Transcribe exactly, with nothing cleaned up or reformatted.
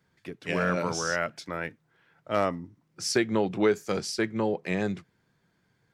get to yes. wherever we're at tonight. Um, signaled with a signal and